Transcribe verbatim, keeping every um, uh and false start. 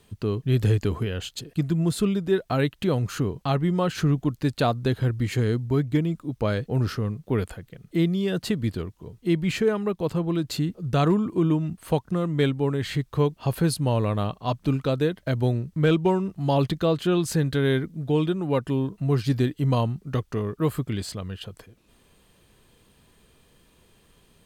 তো নির্ধারিত হয়ে আসছে। কিন্তু মুসল্লিদের আরেকটি অংশ আরবি মাস শুরু করতে চাঁদ দেখার বিষয়ে বৈজ্ঞানিক উপায় অনুসরণ করে থাকেন। এ নিয়ে আছে বিতর্ক। এ বিষয়ে আমরা কথা বলেছি দারুল উলুম ফকনার মেলবোর্নের শিক্ষক হাফেজ মাওলানা আব্দুল কাদের এবং মেলবোর্ন মাল্টিকালচারাল সেন্টারের গোল্ডেন ওয়াটল মসজিদের ইমাম ডক্টর রফিকুল ইসলামের সাথে।